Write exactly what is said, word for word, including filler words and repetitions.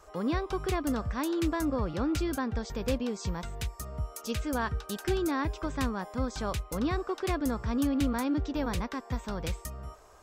おにゃんこクラブの会員番号よんじゅうばんとしてデビューします。実は生稲晃子さんは当初おにゃんこクラブの加入に前向きではなかったそうです。